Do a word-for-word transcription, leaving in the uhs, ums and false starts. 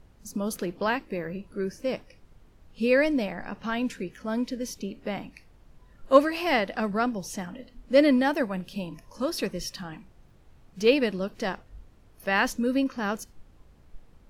mostly blackberry, grew thick. Here and there a pine tree clung to the steep bank. Overhead a rumble sounded. Then another one came, closer this time. David looked up. Fast-moving clouds